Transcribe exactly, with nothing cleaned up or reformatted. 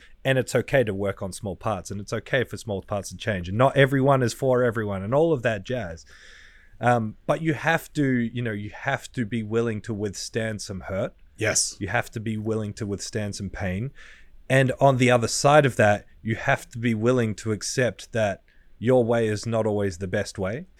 And it's okay to work on small parts, and it's okay for small parts to change, and not everyone is for everyone and all of that jazz. Um, but you have to, you know, you have to be willing to withstand some hurt. Yes. You have to be willing to withstand some pain. And on the other side of that, you have to be willing to accept that your way is not always the best way.